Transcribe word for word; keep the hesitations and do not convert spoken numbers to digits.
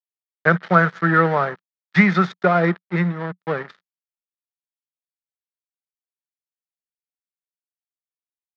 and plan for your life. Jesus died in your place.